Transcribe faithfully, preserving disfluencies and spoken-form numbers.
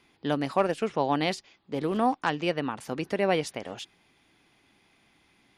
lo mejor de sus fogones del uno al diez de marzo. Victoria Ballesteros.